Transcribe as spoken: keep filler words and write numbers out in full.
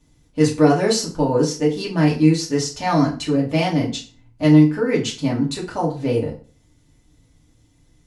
His brother supposed that he might use this talent to advantage and encouraged him to cultivate it.